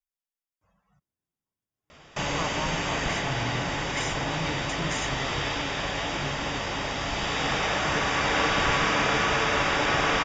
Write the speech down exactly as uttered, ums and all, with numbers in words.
化妆好是十一月初十。